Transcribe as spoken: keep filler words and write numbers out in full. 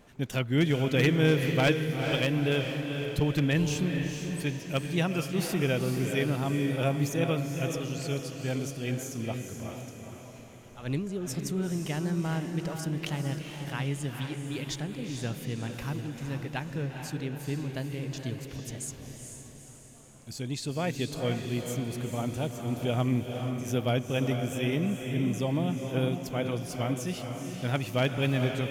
eine Tragödie, roter Himmel, Waldbrände, tote Menschen. Aber die haben das Lustige da drin gesehen und haben, haben mich selber als Regisseur während des Drehens zum Lachen gebracht. Aber nehmen Sie unsere Zuhörerinnen gerne mal mit auf so eine kleine Reise. Wie, wie entstand denn dieser Film? Wann kam Ihnen dieser Gedanke zu dem Film und dann der Entstehungsprozess? Ist ja nicht so weit hier, Treuenbrietzen, wo es gebrannt hat. Und wir haben diese Waldbrände gesehen im Sommer äh, zwanzig zwanzig. Dann habe ich Waldbrände in der